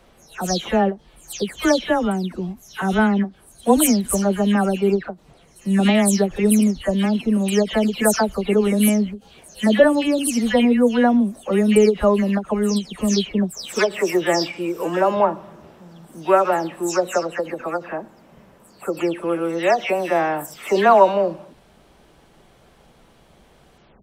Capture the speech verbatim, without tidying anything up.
abakyala ekikula ky'abantu abaana wamu n'ensonga za Nnaabagereka. Namayanja asabye Minisita Nankin mu byatandikirako asookera obulemeezi naddala mu byenjigiriza n'ebyobulamu olw'embeera etawunya nnakabululu mu kitundu kino. Tubategeeza nti omulamwa gw'abantu ba Ssaabasajja Kabaka twegwetooloolera ate nga ffenna wamu